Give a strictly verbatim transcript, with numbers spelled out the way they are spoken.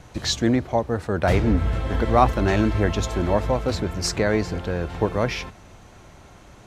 Extremely popular for diving. We've got Rathlin Island here just to the north of us with the Skerries at uh, Portrush.